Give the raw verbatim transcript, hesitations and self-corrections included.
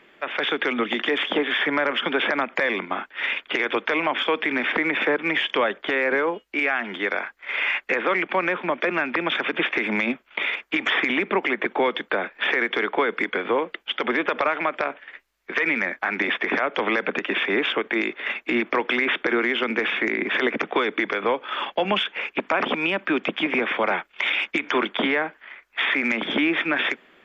Σαφές ότι οι ελληνοτουρκικές σχέσεις σήμερα βρίσκονται σε ένα τέλμα. Και για το τέλμα αυτό την ευθύνη φέρνει στο ακέραιο η Άγκυρα. Εδώ λοιπόν έχουμε απέναντί μας αυτή τη στιγμή υψηλή προκλητικότητα σε ρητορικό επίπεδο, στο οποίο τα πράγματα δεν είναι αντίστοιχα, το βλέπετε κι εσείς, ότι οι προκλήσεις περιορίζονται σε λεκτικό επίπεδο, όμως υπάρχει μια ποιοτική διαφορά. Η Τουρκία συνεχίζει να